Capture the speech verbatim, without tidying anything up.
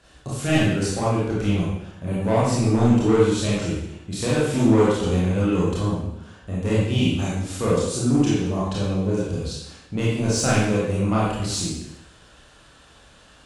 "A friend," responded Peppino, and advancing alone towards the sentry, he said a few words to him in a low tone, and then he, like the first, saluted the nocturnal visitors, making a sign that they might proceed.